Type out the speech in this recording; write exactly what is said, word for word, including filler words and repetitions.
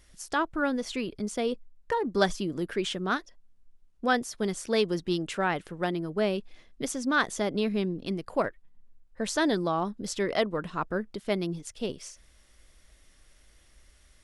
stop her on the street and say, "God bless you, Lucretia Mott." Once, when a slave was being tried for running away, Missus Mott sat near him in the court, her son-in-law, Mister Edward Hopper, defending his case.